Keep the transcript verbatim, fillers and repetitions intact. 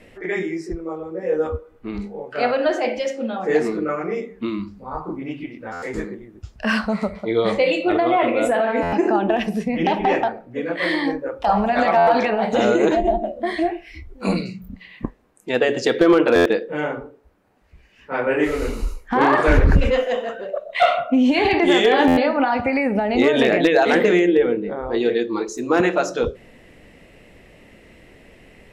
ఈ సినిమాలోనే ఏదో ఎవరినో సెట్ చేసుకున్నావు చేసుకున్నామని మాకు వినికిడి, నాకైతే తెలియదు. తెలియకుండానే అడిగేసారు కాంట్రాక్ట్ ఏదైతే చెప్పేమంటారు అయితే నాకు తెలియదు. అలాంటివి ఏం లేవండి. అయ్యో లేదు, మనకి సినిమానే ఫస్ట్.